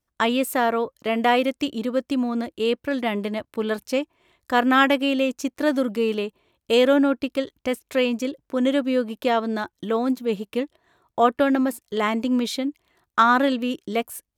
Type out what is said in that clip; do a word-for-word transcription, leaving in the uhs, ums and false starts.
ISRO രണ്ടായിരത്തിഇരുപത്തിമൂന്ന് April രണ്ടിന് പുലർച്ചെ കർണാടകയിലെ ചിത്രദുർഗയിലെ എയ്റോനോട്ടിക്കൽ ടെസ്റ്റ് റേഞ്ചിൽ പുനരുപയോഗിക്കാവുന്ന launch vehicle, autonomous landing mission (R L V) Lex